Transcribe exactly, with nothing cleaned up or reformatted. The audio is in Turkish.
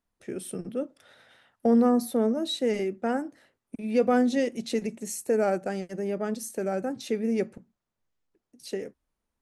yapıyorsundu. Ondan sonra şey ben yabancı içerikli sitelerden ya da yabancı sitelerden çeviri yapıp şey